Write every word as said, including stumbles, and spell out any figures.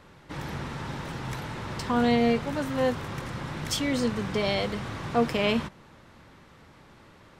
Tonic, what was the Tears of the Dead? Okay.